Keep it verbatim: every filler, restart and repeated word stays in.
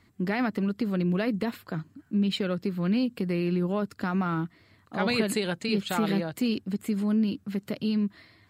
גם אם אתם לא טבעונים, אולי דווקא מי שלא טבעוני, כדי לראות כמה... כמה יצירתי אפשר להיות. יצירתי וצבעוני וטעים,